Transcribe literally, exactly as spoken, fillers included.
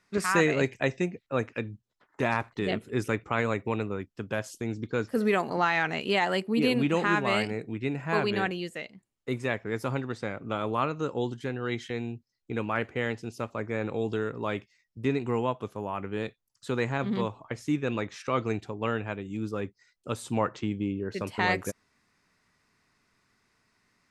just say it. like I think like adaptive yep. is like probably like one of the like the best things because because we don't rely on it. Yeah, like we yeah, didn't we don't have rely it, on it. We didn't have but we know it. how to use it. Exactly, that's one hundred percent. A lot of the older generation, you know, my parents and stuff like that, and older, like didn't grow up with a lot of it, so they have. Mm-hmm. Uh, I see them like struggling to learn how to use like a smart T V or the something text. like that.